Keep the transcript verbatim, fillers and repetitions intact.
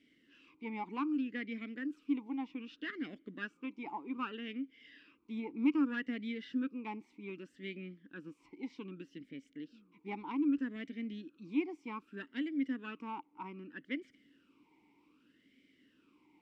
Wir haben ja auch Langlieger, die haben ganz viele wunderschöne Sterne auch gebastelt, die auch überall hängen. Die Mitarbeiter, die schmücken ganz viel, deswegen, also es ist schon ein bisschen festlich. Wir haben eine Mitarbeiterin, die jedes Jahr für alle Mitarbeiter einen Advents